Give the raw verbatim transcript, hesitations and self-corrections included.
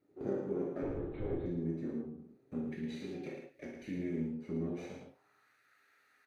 Well, advertising medium and considered a genuine promotion.